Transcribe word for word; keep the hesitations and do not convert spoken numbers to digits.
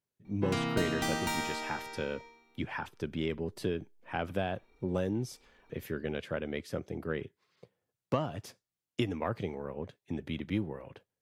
most creators, I think you just have to, you have to be able to have that lens if you're going to try to make something great. But in the marketing world, in the B two B world,